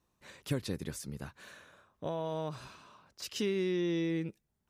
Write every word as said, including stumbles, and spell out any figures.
결제해드렸습니다. 어, 치킨